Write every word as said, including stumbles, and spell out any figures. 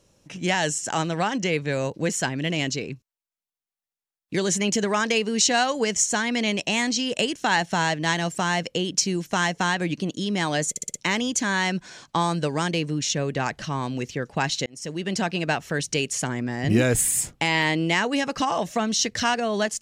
Yes, on The Rendezvous with Simon and Angie. You're listening to The Rendezvous Show with Simon and Angie, eight five five, nine oh five, eight two five five, or you can email us anytime on the rendezvous show dot com with your questions. So we've been talking about first dates, Simon. Yes. And now we have a call from Chicago. Let's